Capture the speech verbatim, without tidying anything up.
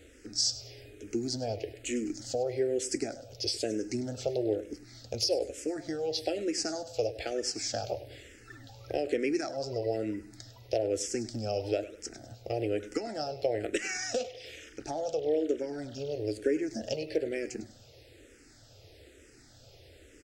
It's the booze magic, Jude, the four heroes together to send the demon from the world. And so, the four heroes finally set out for the Palace of Shadow. Okay, maybe that wasn't the one that I was thinking of. That uh, well, anyway, going on, going on. The power of the world-devouring demon was greater than any could imagine.